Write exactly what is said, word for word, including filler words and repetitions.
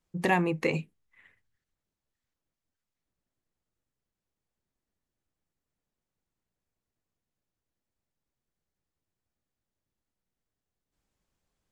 trámite.